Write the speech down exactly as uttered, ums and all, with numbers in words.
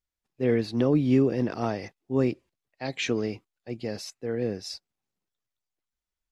There is no you and I. Wait, actually, I guess there is.